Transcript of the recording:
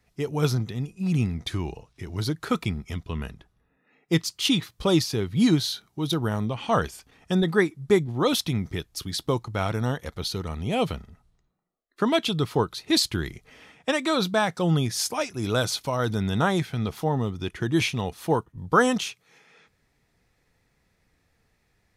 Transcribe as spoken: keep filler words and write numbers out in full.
It wasn't an eating tool, it was a cooking implement. Its chief place of use was around the hearth and the great big roasting pits we spoke about in our episode on the oven. For much of the fork's history, and it goes back only slightly less far than the knife in the form of the traditional forked branch,